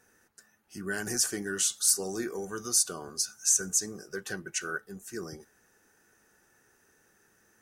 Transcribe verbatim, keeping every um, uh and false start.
He ran his fingers slowly over the stones, sensing their temperature and feeling.